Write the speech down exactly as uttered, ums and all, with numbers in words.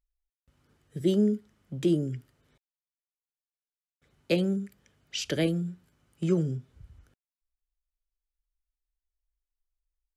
Ring, Ding. Eng, streng, jung.